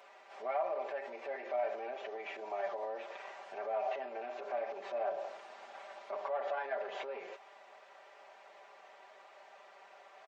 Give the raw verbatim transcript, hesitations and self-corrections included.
Well, it'll take me thirty-five minutes to reshoe my horse and about ten minutes to pack and saddle. Of course, I never sleep.